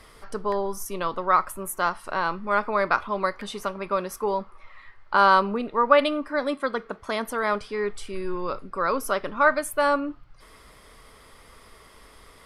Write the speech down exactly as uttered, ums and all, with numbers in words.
collectibles, you know, the rocks and stuff. Um, we're not gonna worry about homework because she's not gonna be going to school. Um, we, we're waiting currently for like the plants around here to grow so I can harvest them.